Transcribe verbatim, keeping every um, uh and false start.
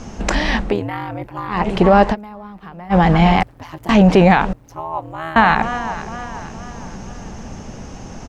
ปีหน้าไม่พลาดคิดว่าถ้าแม่ว่างพาแม่มาแน่ประทับใจจริงๆค่ะชอบมาก